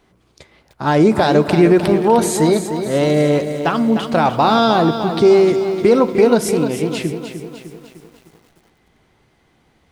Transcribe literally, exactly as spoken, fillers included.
Aí, cara, eu queria ver com você, é, dá muito trabalho, porque pelo, pelo assim, a gente...